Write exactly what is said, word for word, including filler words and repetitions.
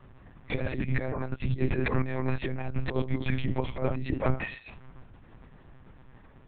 Queda llegar una siguiente del torneo nacional, todos los equipos participantes.